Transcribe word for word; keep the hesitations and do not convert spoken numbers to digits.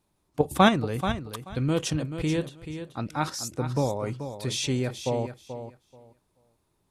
But finally, but finally the merchant appeared and asked the boy to shear for